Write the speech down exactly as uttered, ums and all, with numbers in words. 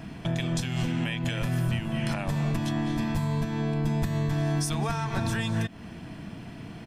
looking to make a few pounds. So I'm a drink.